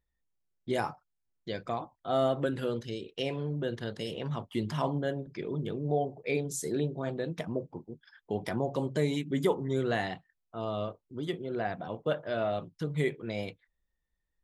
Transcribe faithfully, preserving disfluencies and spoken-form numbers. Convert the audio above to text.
Dạ, dạ có. Ờ, bình thường thì em bình thường thì em học truyền thông nên kiểu những môn của em sẽ liên quan đến cả một của, của cả một công ty. Ví dụ như là ờ, ví dụ như là bảo vệ ờ, thương hiệu nè,